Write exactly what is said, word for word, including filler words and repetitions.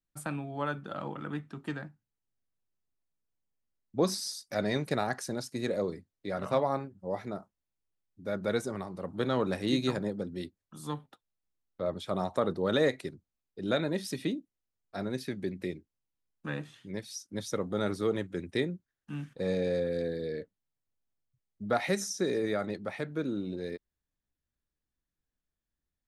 مثلا وولد او ولا بنت وكده. بص انا يمكن عكس ناس كتير قوي، يعني اه، طبعا هو احنا ده ده رزق من عند ربنا، واللي اكيد هيجي طبعا. هنقبل بيه، بالظبط. فمش هنعترض. ولكن اللي انا نفسي فيه، انا نفسي في بنتين. ماشي. نفس نفسي ربنا يرزقني ببنتين. مم. أه بحس يعني بحب